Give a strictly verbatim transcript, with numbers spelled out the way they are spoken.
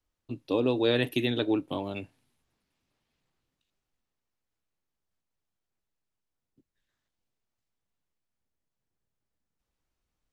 Son todos los hueones que tienen la culpa, weón.